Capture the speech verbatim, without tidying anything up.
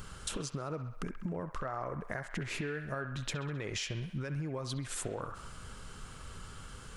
was not a bit more proud after hearing our determination than he was before.